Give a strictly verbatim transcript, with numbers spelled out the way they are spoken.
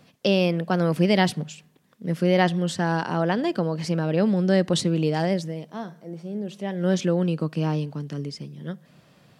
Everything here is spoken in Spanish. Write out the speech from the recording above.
en, cuando me fui de Erasmus. Me fui de Erasmus a, a Holanda y como que se me abrió un mundo de posibilidades de, ah, el diseño industrial no es lo único que hay en cuanto al diseño, ¿no?